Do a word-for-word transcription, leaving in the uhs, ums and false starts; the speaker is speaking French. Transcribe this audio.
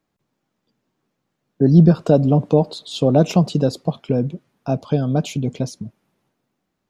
Le Libertad l'emporte sur l'Atlántida Sport Club après un match de classement.